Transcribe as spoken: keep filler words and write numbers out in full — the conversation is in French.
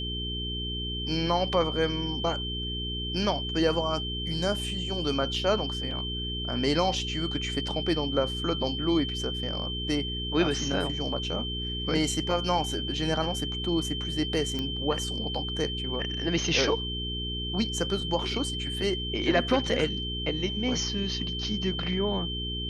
Non, pas vraiment. Bah, non, peut y avoir un- une infusion de matcha, donc c'est un, un mélange, si tu veux, que tu fais tremper dans de la flotte, dans de l'eau, et puis ça fait un thé, Oui, bah, c'est une ça. infusion au matcha. Ouais. Mais c'est pas. Non, c'est- généralement, c'est plutôt. C'est plus épais, c'est une boisson en tant que telle, tu vois. Non, mais c'est Euh, chaud. oui, ça peut se boire chaud si tu fais. Et, et la plante, elle, elle émet Ouais. ce, ce liquide gluant.